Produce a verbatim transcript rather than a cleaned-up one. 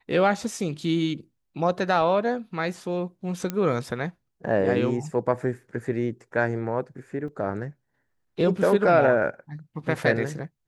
Eu acho assim que moto é da hora, mas se for com segurança, né? E É, aí e se eu, for pra pre- preferir carro e moto, eu prefiro o carro, né? eu Então, prefiro moto, cara, por prefere, preferência, né? né?